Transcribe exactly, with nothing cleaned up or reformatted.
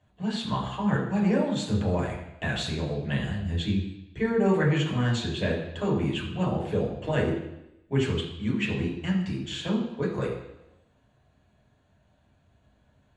"Bless my heart, what ails the boy?" asked the old man as he peered over his glasses at Toby's well-filled plate, which was usually emptied so quickly.